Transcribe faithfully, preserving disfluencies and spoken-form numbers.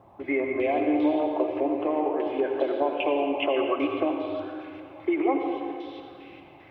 Bien, de ánimo, contento, el día está hermoso, un sol bonito. Y bien,